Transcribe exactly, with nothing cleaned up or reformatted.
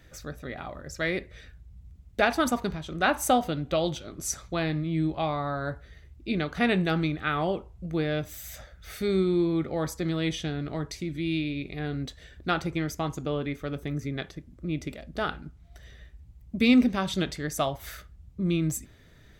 for three hours, right? That's not self-compassion. That's self-indulgence when you are, you know, kind of numbing out with food or stimulation or T V and not taking responsibility for the things you need to, need to get done. Being compassionate to yourself means